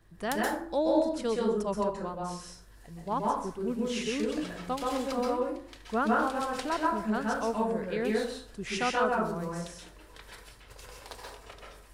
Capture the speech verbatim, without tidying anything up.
Then all the children talked at once. And what with wooden shoes and tongue going, Grandmother clapped her hands over her ears to shut out the noise.